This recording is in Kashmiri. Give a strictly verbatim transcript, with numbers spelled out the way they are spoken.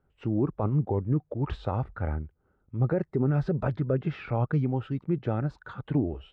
ژوٗر پنُن گۄڈنیُک کُٹھ صاف کران مگر تمن آسہٕ بجہِ بجہِ شراکہٕ یمو سۭتۍ مےٚ جانس خطرٕ اوس